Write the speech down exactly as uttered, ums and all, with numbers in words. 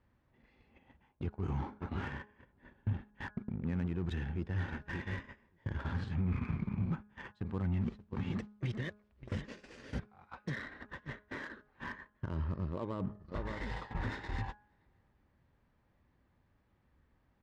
Děkuju. Mně není dobře, víte? Já jsem, jsem poraněný. Víte? A hlava, hlava.